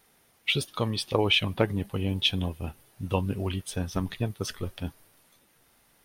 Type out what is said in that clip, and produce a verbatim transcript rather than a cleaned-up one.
"Wszystko mi stało się tak niepojęcie nowe: domy, ulice, zamknięte sklepy."